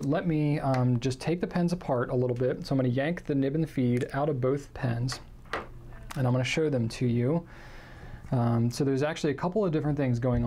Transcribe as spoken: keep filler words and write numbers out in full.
Let me um, just take the pens apart a little bit. So I'm going to yank the nib and the feed out of both pens, and I'm going to show them to you. Um, so there's actually a couple of different things going on.